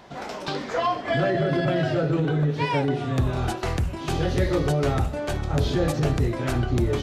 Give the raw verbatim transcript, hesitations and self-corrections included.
No i proszę Państwa, długo nie czekaliśmy na trzeciego gola, a strzelcem tej bramki jest